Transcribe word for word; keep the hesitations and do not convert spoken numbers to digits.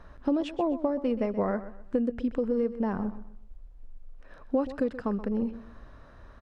how much more worthy they were than the people who live now. What good company!